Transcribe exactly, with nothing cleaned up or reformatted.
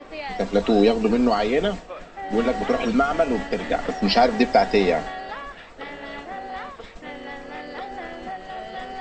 تفلتوه وياخدوا منه عينه، بيقول لك بتروح المعمل وبترجع، بس مش عارف دي بتاعت ايه يعني.